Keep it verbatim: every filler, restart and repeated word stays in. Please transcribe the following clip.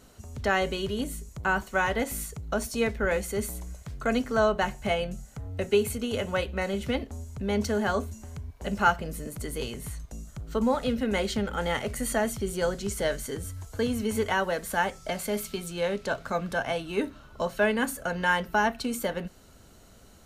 diabetes, arthritis, osteoporosis, chronic lower back pain, obesity and weight management, mental health, and Parkinson's disease. For more information on our exercise physiology services, please visit our website s s physio dot com dot a u or phone us on nine five two seven